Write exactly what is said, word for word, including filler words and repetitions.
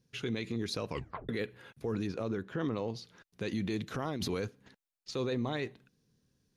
actually making yourself a target for these other criminals that you did crimes with. So they might